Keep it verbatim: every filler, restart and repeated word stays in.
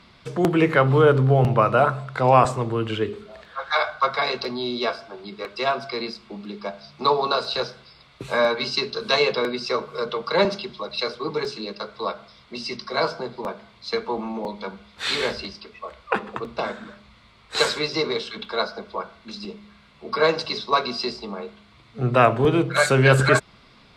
Республика будет бомба, да? Классно будет жить. Пока, пока это не ясно, не Бердянская республика. Но у нас сейчас э, висит, до этого висел это украинский флаг, сейчас выбросили этот флаг. Висит красный флаг с серпом молотом и российский флаг. Вот так. Сейчас везде вешают красный флаг, везде. Украинские флаги все снимают. Да, будет советский